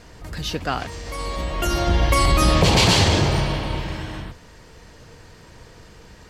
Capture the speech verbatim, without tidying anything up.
का शिकार।